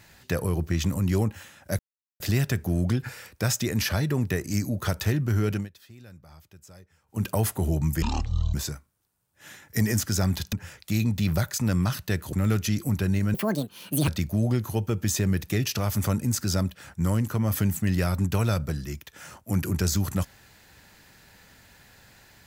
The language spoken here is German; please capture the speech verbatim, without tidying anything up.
der Europäischen Union erklärte Google, dass die Entscheidung der E U-Kartellbehörde mit Fehlern behaftet sei und aufgehoben werden müsse. In insgesamt gegen die wachsende Macht der Technology-Unternehmen vorgehen. Sie hat die Google-Gruppe bisher mit Geldstrafen von insgesamt neun Komma fünf Milliarden Dollar belegt und untersucht noch